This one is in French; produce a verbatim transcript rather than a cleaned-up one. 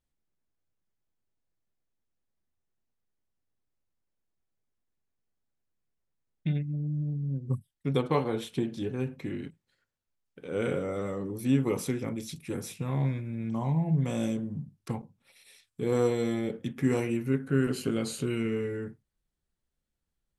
Hmm, bon, tout d'abord, euh, je te dirais que euh, vivre ce genre de situation, non, mais bon, euh, il peut arriver que cela se